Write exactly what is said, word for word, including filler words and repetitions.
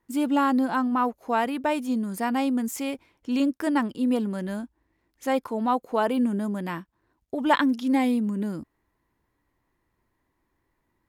जेब्लानो आं मावख'आरि बायदि नुजानाय मोनसे लिंक गोनां इमेल मोनो, जायखौ मावख'आरि नुनो मोना, अब्ला आं गिनाय मोनो।